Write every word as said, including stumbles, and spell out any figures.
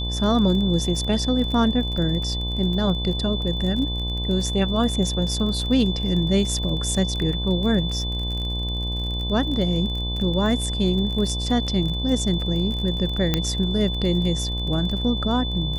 Solomon was especially fond of birds and loved to talk with them because their voices were so sweet and they spoke such beautiful words. One day, the wise king was chatting pleasantly with the birds who lived in his wonderful garden.